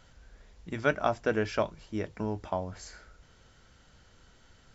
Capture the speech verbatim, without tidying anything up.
Even after the shock he had no pulse.